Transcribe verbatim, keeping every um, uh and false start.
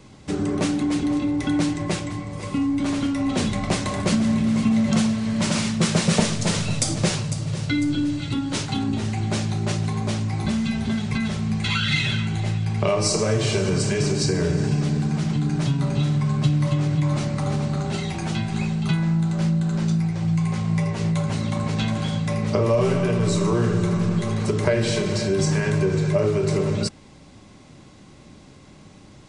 Oscillation is necessary. Alone in his room, the patient is handed over to him.